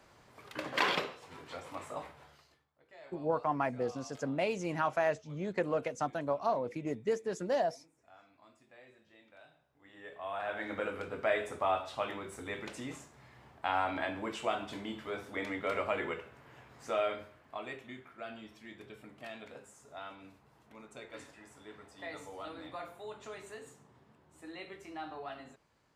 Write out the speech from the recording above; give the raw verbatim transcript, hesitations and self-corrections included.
Adjust myself. Okay, well, work on my business. It's amazing how fast you could look at something and go, oh, if you did this, this, and this. Um, on today's agenda, we are having a bit of a debate about Hollywood celebrities um, and which one to meet with when we go to Hollywood. So I'll let Luke run you through the different candidates. Um, you want to take us through celebrity okay, number one? So we've there? got four choices. Celebrity number one is